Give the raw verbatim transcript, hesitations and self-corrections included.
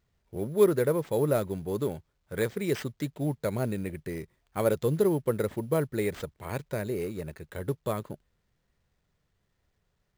ஒவ்வொரு தடவ ஃபவுல் ஆகும்போதும் ரெஃபரிய சுத்தி கூட்டமா நின்னுகிட்டு அவர தொந்தரவு பண்ற ஃபுட்பால் பிளேயர்ஸ பார்த்தாலே எனக்கு கடுப்பாகும்.